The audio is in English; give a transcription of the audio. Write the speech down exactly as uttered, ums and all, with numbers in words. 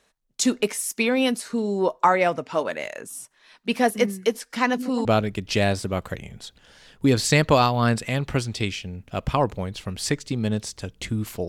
to experience who Ariel the poet is, because it's mm. it's kind of who... About to get jazzed about crayons. We have sample outlines and presentation uh, PowerPoints from sixty minutes to two full